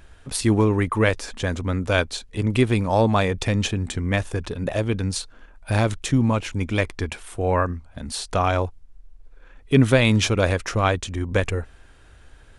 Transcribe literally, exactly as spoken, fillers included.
You will regret, gentlemen, that in giving all my attention to method and evidence, I have too much neglected form and style. In vain should I have tried to do better.